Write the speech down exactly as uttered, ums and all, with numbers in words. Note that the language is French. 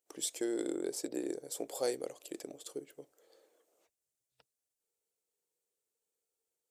plus que à ses dé à son prime alors qu'il était monstrueux, tu vois?